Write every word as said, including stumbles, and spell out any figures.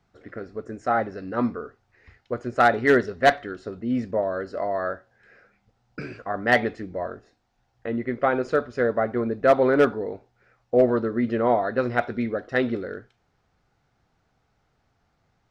because what's inside is a number. What's inside of here is a vector, so these bars are are magnitude bars. And you can find the surface area by doing the double integral over the region R. It doesn't have to be rectangular.